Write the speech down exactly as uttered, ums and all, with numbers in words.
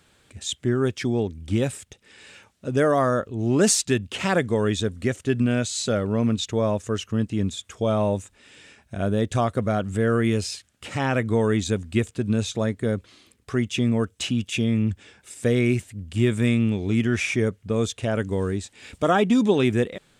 spiritual gift. There are listed categories of giftedness, uh, Romans twelve, First Corinthians twelve. Uh, they talk about various categories of giftedness like uh, preaching or teaching, faith, giving, leadership, those categories. But I do believe that